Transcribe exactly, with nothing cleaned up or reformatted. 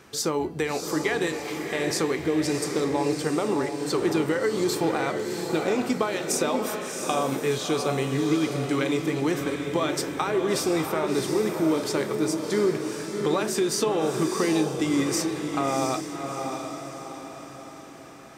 so they don't forget it, and so it goes into the long-term memory. So it's a very useful app. Now, Anki by itself um, is just, I mean, you really can do anything with it, but I recently found this really cool website of this dude, bless his soul, who created these uh,